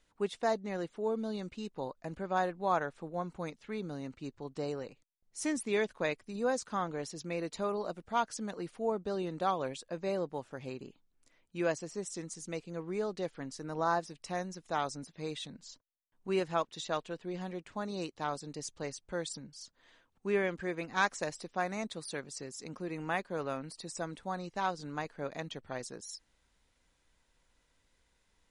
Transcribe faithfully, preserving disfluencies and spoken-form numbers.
which fed nearly four million people and provided water for one point three million people daily. Since the earthquake, the U S Congress has made a total of approximately four billion dollars available for Haiti. U S assistance is making a real difference in the lives of tens of thousands of Haitians. We have helped to shelter three hundred twenty-eight thousand displaced persons. We are improving access to financial services, including microloans to some twenty thousand micro-enterprises.